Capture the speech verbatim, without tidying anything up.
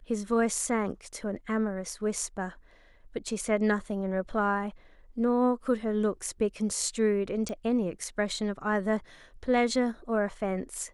His voice sank to an amorous whisper, but she said nothing in reply, nor could her looks be construed into any expression of either pleasure or offence.